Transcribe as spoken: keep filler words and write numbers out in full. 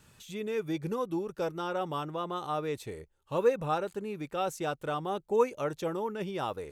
જીને વિઘ્નો દૂર કરનારા માનવામાં આવે છે, હવે ભારતની વિકાસ યાત્રામાં કોઈ અડચણો નહીં આવે.